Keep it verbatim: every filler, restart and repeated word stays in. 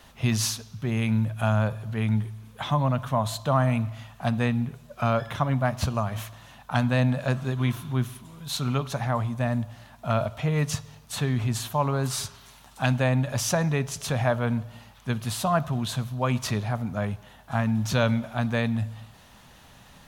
his being uh, being hung on a cross, dying, and then uh, coming back to life. And then uh, we've we've sort of looked at how he then uh, appeared to his followers and then ascended to heaven. The disciples have waited, haven't they? And um, and then